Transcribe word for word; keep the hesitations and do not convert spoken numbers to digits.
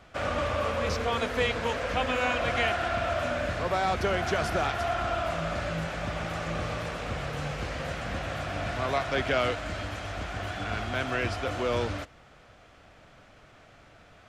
This kind of thing will come around again. Well, they are doing just that. Well, up they go. And memories that will